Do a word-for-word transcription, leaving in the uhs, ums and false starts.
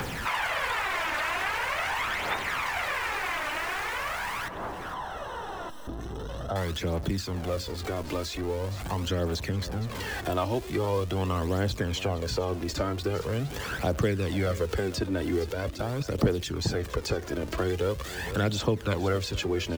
Alright, y'all. Peace and blessings. God bless you all. I'm Jarvis Kingston, and I hope you all are doing all right, staying strong and solid these times that we're in. I pray that you have repented and that you were baptized. I pray that you were safe, protected, and prayed up. And I just hope that whatever situation